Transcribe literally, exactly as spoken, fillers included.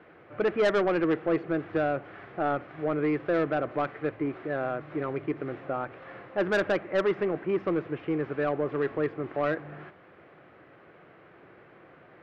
But if you ever wanted a replacement uh, uh, one of these, they're about a buck fifty. Uh, you know, we keep them in stock. As a matter of fact, every single piece on this machine is available as a replacement part.